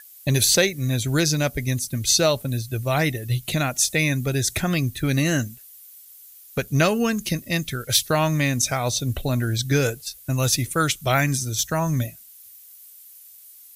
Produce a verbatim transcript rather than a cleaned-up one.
And if Satan has risen up against himself and is divided, he cannot stand, but is coming to an end. But no one can enter a strong man's house and plunder his goods, unless he first binds the strong man.